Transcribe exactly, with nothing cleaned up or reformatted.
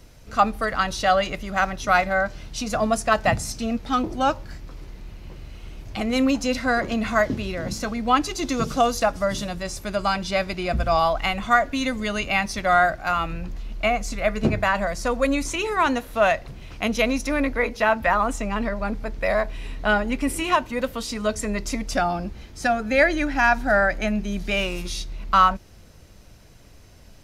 Comfort on Shelly if you haven't tried her. She's almost got that steampunk look. And then we did her in Heartbeater. So we wanted to do a closed up version of this for the longevity of it all. And Heartbeater really answered our, um, answered everything about her. So when you see her on the foot, and Jenny's doing a great job balancing on her one foot there, uh, you can see how beautiful she looks in the two-tone. So there you have her in the beige. Um,